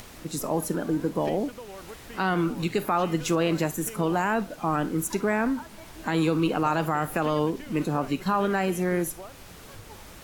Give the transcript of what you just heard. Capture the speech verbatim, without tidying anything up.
which is ultimately the goal. Um, you can follow the Joy and Justice Collab on Instagram, and you'll meet a lot of our fellow mental health decolonizers,